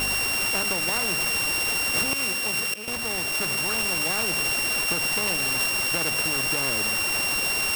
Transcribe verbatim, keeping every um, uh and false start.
and the life. He is able to bring life to things that appear dead.